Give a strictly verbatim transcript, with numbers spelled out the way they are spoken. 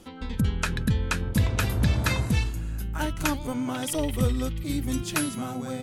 I compromise, overlook, even change my way.